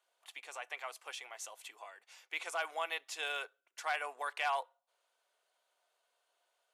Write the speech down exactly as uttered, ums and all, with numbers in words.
because I think I was pushing myself too hard. Because I wanted to try to work out